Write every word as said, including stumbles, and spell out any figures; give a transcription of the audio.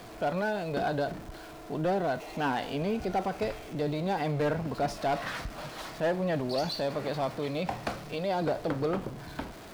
karena nggak ada udara. Nah, ini kita pakai jadinya ember bekas cat. Saya punya dua, saya pakai satu ini. Ini agak tebel,